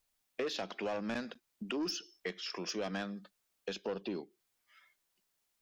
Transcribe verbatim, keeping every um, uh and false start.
És actualment d'ús exclusivament esportiu.